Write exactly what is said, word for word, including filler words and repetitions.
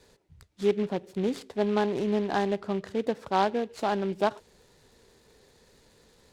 Jedenfalls nicht, wenn man ihnen eine konkrete Frage zu einem Sachverhalt